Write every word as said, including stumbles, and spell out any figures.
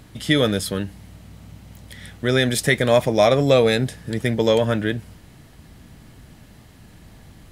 E Q on this one. Really, I'm just taking off a lot of the low end, anything below one hundred.